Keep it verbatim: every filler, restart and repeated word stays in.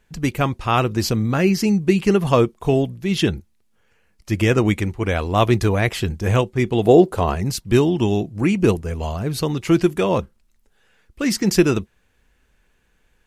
to become part of this amazing beacon of hope called Vision. Together we can put our love into action to help people of all kinds build or rebuild their lives on the truth of God. Please consider the